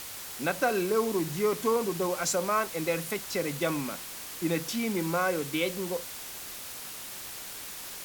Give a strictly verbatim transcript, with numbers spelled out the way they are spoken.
natal lewru jiyotondu dow asaman e nder feccere jamma ina tiimi maayo deejngo